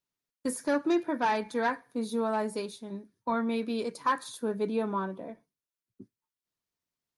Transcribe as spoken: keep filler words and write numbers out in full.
The scope may provide direct visualization or may be attached to a video monitor.